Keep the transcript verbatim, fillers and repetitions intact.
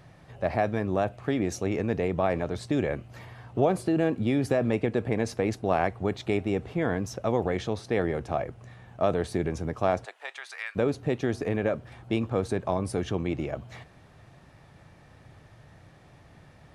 that had been left previously in the day by another student. One student used that makeup to paint his face black, which gave the appearance of a racial stereotype. Other students in the class took pictures, and those pictures ended up being posted on social media.